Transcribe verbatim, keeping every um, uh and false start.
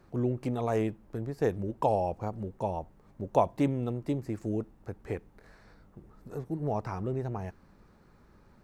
คุณลุงกินอะไรเป็นพิเศษหมูกรอบครับหมูกรอบหมูกรอบจิ้มน้ำจิ้มซีฟู้ดเผ็ดๆคุณหมอถามเรื่องนี้ทำไม